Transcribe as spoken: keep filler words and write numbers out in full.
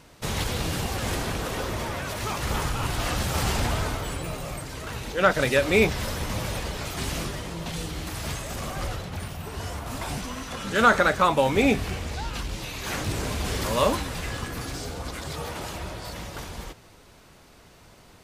You're not gonna get me. You're not gonna combo me. Hello?